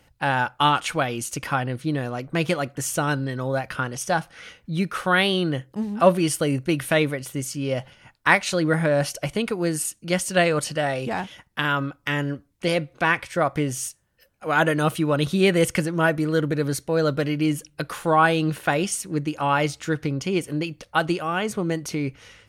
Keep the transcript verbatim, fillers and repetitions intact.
uh, archways to kind of, you know, like make it like the sun and all that kind of stuff. Ukraine, mm-hmm. obviously the big favourites this year, actually rehearsed, I think it was yesterday or today. Yeah. Um, and their backdrop is, well, I don't know if you want to hear this because it might be a little bit of a spoiler, but it is a crying face with the eyes dripping tears. And the uh, the eyes were meant to